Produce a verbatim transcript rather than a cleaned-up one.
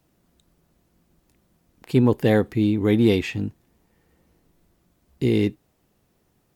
chemotherapy, radiation, it